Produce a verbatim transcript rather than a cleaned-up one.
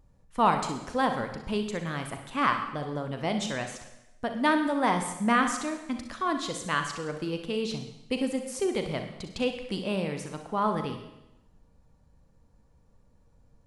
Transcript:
Far too clever to patronize a cat, let alone a venturist, but nonetheless master and conscious master of the occasion, because it suited him to take the airs of equality.